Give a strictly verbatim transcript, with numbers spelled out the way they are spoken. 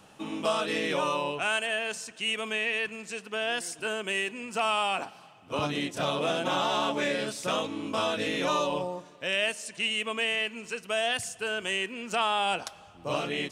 Buddy-o. En Essequibo maidens is the best the maidens are. Buddy Tawana with somebody-o. Essequibo maidens is the best the maidens are. Buddy